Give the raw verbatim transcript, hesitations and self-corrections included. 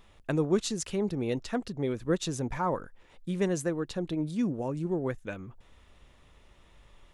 And the witches came to me and tempted me with riches and power, even as they were tempting you while you were with them.